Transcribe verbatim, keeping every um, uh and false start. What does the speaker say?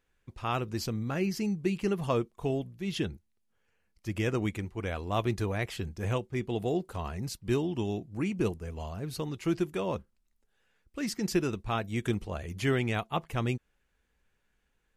part of this amazing beacon of hope called Vision. Together we can put our love into action to help people of all kinds build or rebuild their lives on the truth of God. Please consider the part you can play during our upcoming